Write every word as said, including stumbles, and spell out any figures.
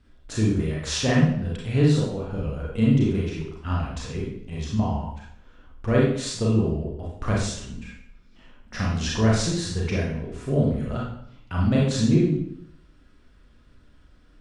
to the extent that his or her individuality is marked, breaks the law of precedent, transgresses the general formula, and makes new